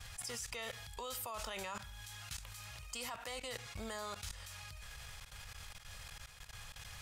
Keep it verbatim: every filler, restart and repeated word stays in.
fantastiske udfordringer. De har begge med